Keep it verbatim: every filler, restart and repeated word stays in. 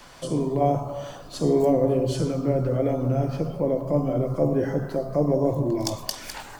رسول الله صلى الله عليه وسلم بعد على منافق ولا قام على قبره حتى قبضه الله.